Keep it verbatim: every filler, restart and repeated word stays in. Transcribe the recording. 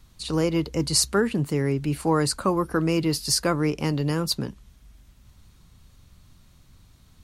postulated a dispersion theory before his coworker made his discovery and announcement.